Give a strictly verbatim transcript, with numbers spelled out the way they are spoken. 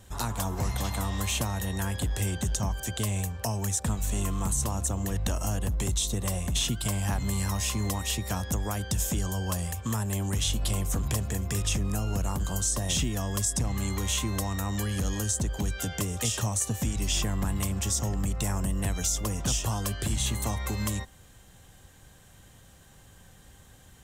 I got work like I'm Rashad and I get paid to talk the game. Always comfy in my slots, I'm with the other bitch today. She can't have me how she wants, she got the right to feel away. My name Rich, she came from pimpin', bitch, you know what I'm gon' say. She always tell me what she want, I'm realistic with the bitch. It costs a fee to share my name, just hold me down and never switch. The Polly P, she fuck with me